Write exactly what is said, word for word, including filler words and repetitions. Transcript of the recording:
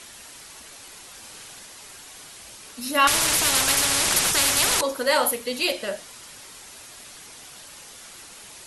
Já começou mais ou menos sem nenhuma música dela, você acredita?